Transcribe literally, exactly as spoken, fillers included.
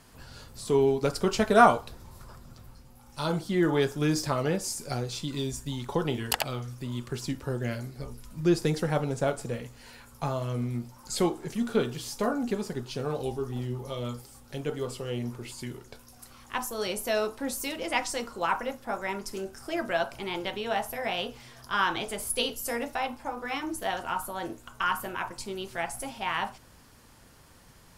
So let's go check it out. I'm here with Liz Thomas. Uh, she is the coordinator of the Pursuit program. So, Liz, thanks for having us out today. Um, so if you could, just start and give us like a general overview of N W S R A and Pursuit. Absolutely. So Pursuit is actually a cooperative program between Clearbrook and N W S R A. Um, it's a state certified program, so that was also an awesome opportunity for us to have.